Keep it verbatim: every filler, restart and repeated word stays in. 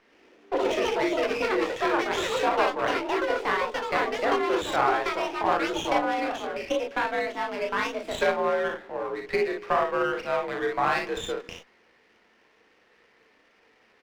Which is we needed to celebrate, emphasize, emphasize the heart of similar or repeated proverbs not only remind us of similar or repeated proverbs not only remind us of